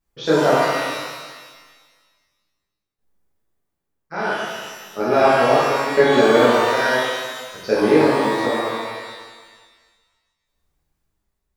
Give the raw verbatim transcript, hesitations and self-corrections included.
हाँ मतलब आप बहुत फिट लग रहे हो। चलिए।